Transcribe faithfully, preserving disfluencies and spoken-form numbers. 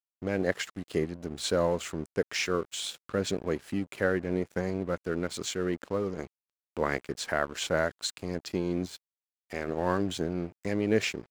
Men extricated themselves from thick shirts. Presently few carried anything but their necessary clothing, blankets, haversacks, canteens, and arms and ammunition.